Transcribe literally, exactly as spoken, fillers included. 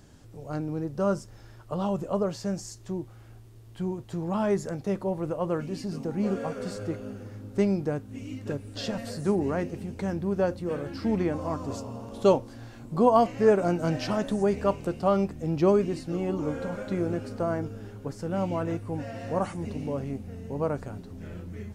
And when it does, allow the other sense to, to, to rise and take over the other. This is the real artistic thing that, that chefs do, right? If you can do that, you are truly an artist. So go out there and, and try to wake up the tongue. Enjoy this meal. We'll talk to you next time. Wassalamu alaikum wa rahmatullahi wa barakatuh.